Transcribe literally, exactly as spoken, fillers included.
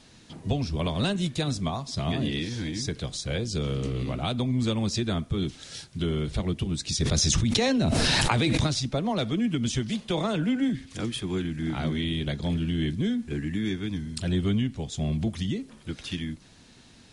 Bonjour. Alors lundi quinze mars, hein, Gagné, oui. sept heures seize, euh, mmh. voilà. Donc nous allons essayer d'un peu de faire le tour de ce qui s'est passé ce week-end, avec principalement la venue de Monsieur Victorin Lulu. Ah oui, c'est vrai, Lulu. Ah oui, la grande Lulu est venue. La Lulu est venue. Elle est venue pour son bouclier. Le petit Lulu.